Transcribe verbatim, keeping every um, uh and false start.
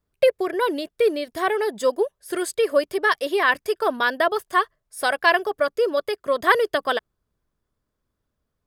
ତ୍ରୁଟିପୂର୍ଣ୍ଣ ନୀତି ନିର୍ଦ୍ଧାରଣ ଯୋଗୁଁ ସୃଷ୍ଟି ହୋଇଥିବା ଏହି ଆର୍ଥିକ ମାନ୍ଦାବସ୍ଥା ସରକାରଙ୍କ ପ୍ରତି ମୋତେ କ୍ରୋଧାନ୍ୱିତ କଲା।